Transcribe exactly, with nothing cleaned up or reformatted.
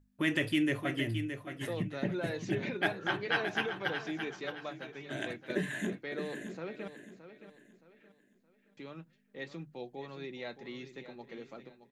Cuenta quién dejó a quién. Dejó a quién. Total, la decir verdad. No quería decirlo, pero sí decían bastante indirectas. Pero, ¿sabes qué? ¿Sabes qué? Es un poco, uno diría, triste, como que le falta